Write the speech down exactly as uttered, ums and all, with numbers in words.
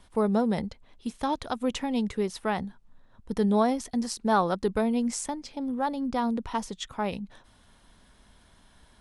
For a moment he thought of returning to his friend, but the noise and the smell of the burning sent him running down the passage crying,